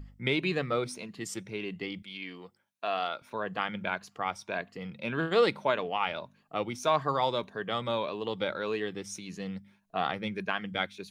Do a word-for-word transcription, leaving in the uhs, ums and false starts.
maybe the most anticipated debut uh, for a Diamondbacks prospect in, in really quite a while. Uh, we saw Geraldo Perdomo a little bit earlier this season. Uh, I think the Diamondbacks just